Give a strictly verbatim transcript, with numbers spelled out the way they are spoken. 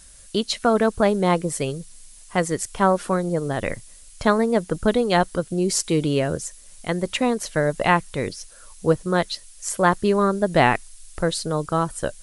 Each Photoplay magazine has its California letter, telling of the putting up of new studios and the transfer of actors, with much slap-you-on-the-back personal gossip.